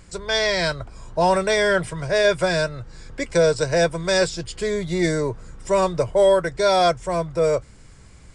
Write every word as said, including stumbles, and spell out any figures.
a man on an errand from heaven, because I have a message to you from the heart of God, from the